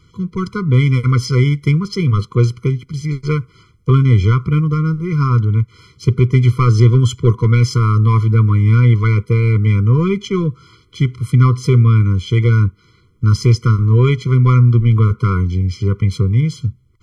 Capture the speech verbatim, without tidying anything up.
comporta bem, né? Mas isso aí tem assim, umas coisas que a gente precisa planejar para não dar nada errado, né? Você pretende fazer, vamos supor, começa às nove da manhã e vai até meia-noite, ou tipo final de semana, chega na sexta-noite e vai embora no domingo à tarde? Você já pensou nisso?